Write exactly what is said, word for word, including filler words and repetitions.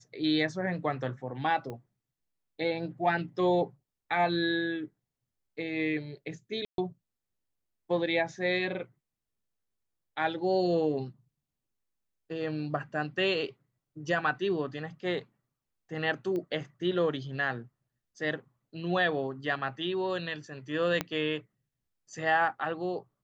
y eso es en cuanto al formato. En cuanto al eh, estilo, podría ser algo eh, bastante llamativo. Tienes que tener tu estilo original, ser nuevo, llamativo en el sentido de que sea algo